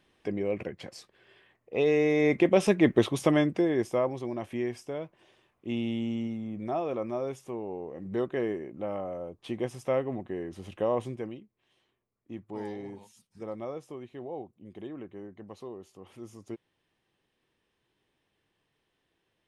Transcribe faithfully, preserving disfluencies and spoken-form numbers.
Te miedo al rechazo. Eh, ¿qué pasa? Que pues justamente estábamos en una fiesta y nada, de la nada esto, veo que la chica esta estaba como que se acercaba bastante a mí y Oh, pues de la nada esto dije, wow, increíble, ¿qué, qué pasó esto? Esto estoy